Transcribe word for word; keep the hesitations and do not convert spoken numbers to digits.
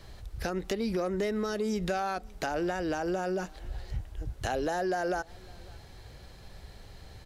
Camtrigon de marida, ta la la la la, ta la la la.